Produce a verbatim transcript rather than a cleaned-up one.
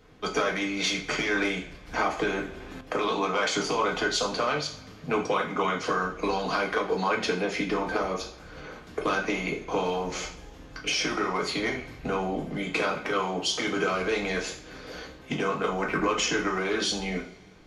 With diabetes, you clearly have to put a little bit of extra thought into it sometimes. No point in going for a long hike up a mountain if you don't have plenty of sugar with you. No, you can't go scuba diving if you don't know what your blood sugar is, and you